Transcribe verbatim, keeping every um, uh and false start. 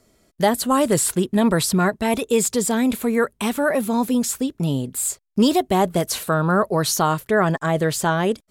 That's why the Sleep Number Smart Bed is designed for your ever-evolving sleep needs. Need a bed that's firmer or softer on either side?